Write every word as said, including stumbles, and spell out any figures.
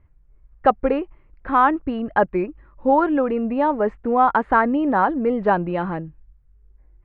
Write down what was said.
ਕੱਪੜੇ, ਖਾਣ ਪੀਣ ਅਤੇ ਹੋਰ ਲੋੜੀਂਦੀਆਂ ਵਸਤੂਆਂ ਆਸਾਨੀ ਨਾਲ ਮਿਲ ਜਾਂਦੀਆਂ ਹਨ।